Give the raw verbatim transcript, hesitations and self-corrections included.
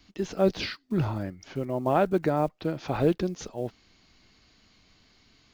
ist als Schulheim für normalbegabte Verhaltensauf